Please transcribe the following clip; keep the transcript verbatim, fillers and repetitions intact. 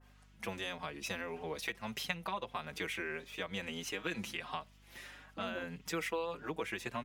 中间的话，有些人如果血糖偏高的话呢，就是需要面临一些问题哈。嗯，就是说，如果是血糖